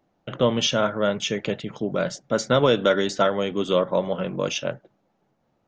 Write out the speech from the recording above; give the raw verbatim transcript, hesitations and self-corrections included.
اقدام شهروند شرکتی خوب است، پس نباید برای سرمایه‌گذارها مهم باشد.